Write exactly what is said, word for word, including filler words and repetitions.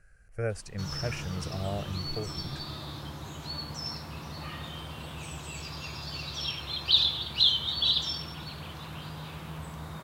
First impressions are important.